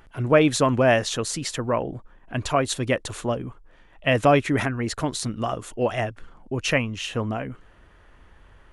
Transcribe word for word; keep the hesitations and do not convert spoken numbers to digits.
and waves on wares shall cease to roll, and tides forget to flow, ere thy true Henry's constant love, or ebb, or change shall know.